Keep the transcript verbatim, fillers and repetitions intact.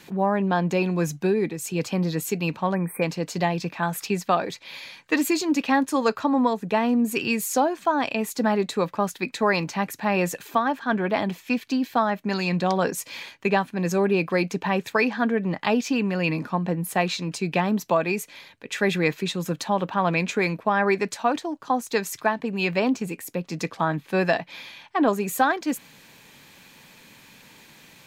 Warren Mundine was booed as he attended a Sydney polling centre today to cast his vote. The decision to cancel the Commonwealth Games is so far estimated to have cost Victorian taxpayers five hundred fifty-five million dollars. The government has already agreed to pay three hundred eighty million dollars in compensation to Games bodies, but Treasury officials have told a parliamentary inquiry the total cost of scrapping the event is expected to climb further. And Aussie scientists